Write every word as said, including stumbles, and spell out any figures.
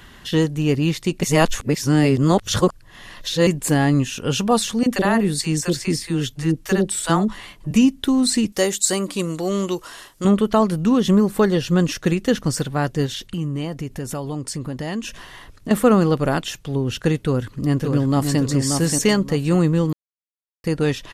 diarísticas e artes novos, cheio de desenhos, esboços literários e exercícios de tradução, ditos e textos em quimbundo, num total de duas mil folhas manuscritas, conservadas inéditas ao longo de cinquenta anos, foram elaborados pelo escritor entre mil novecentos e sessenta e um e mil novecentos e noventa e dois.